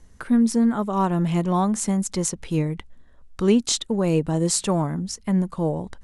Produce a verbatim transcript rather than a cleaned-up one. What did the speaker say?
crimson of autumn had long since disappeared, bleached away by the storms and the cold.